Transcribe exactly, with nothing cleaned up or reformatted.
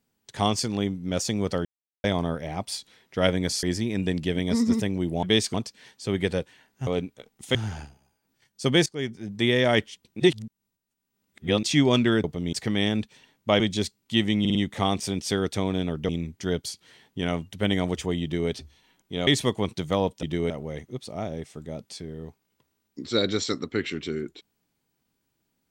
constantly messing with our on our apps, driving us crazy, and then giving us mm-hmm. the thing we want, basically want, so we get to uh, so basically the A I gets you under a dopamine command by just giving you constant serotonin or dopamine drips, you know, depending on which way you do it. You know, Facebook won't develop to do it that way. Oops, I forgot to. So I just sent the picture to it.